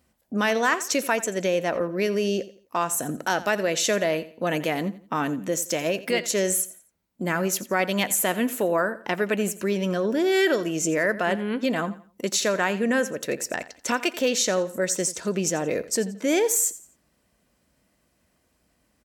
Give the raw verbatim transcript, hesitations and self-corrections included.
My last two fights of the day that were really awesome. Uh, by the way, Shode won again on this day, Good. which is now he's riding at seven four. Everybody's breathing a little easier, but mm-hmm. you know, it's Shodai. Who knows what to expect? Takakeisho versus Tobizaru. So this